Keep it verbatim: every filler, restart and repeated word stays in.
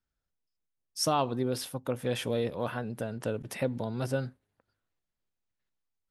صعبة دي، بس فكر فيها شوية. هو انت انت بتحبه عامة؟